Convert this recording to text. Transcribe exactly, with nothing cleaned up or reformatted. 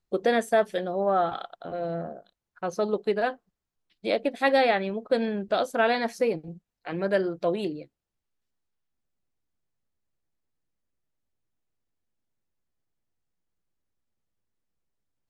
كنت انا السبب في ان هو آه، حصل له كده. دي اكيد حاجة يعني ممكن تأثر عليا نفسيا على المدى الطويل يعني.